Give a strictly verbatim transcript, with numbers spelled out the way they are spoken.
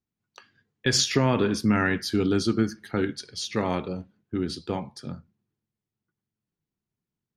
Estrada is married to Elizabeth Cote Estrada, who is a doctor.